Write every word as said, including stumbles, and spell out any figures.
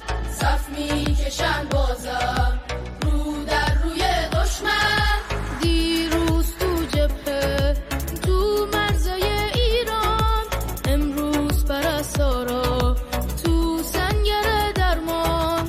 صف میکشن بازم رو در روی دشمن، دیروز تو جبهه تو مرزای ایران، امروز پرستارا تو سنگر درمان.